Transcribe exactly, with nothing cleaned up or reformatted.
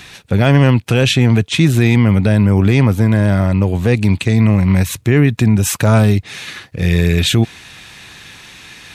וגם אם הם טרשים וצ'יזיים, הם עדיין מעולים, אז הנה הנורווגים קיינו עם Spirit in the Sky, שהוא